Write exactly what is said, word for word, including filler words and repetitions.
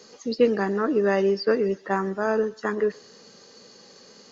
by'ingano, ibarizo, ibitambaro cyangwa ibikoresho.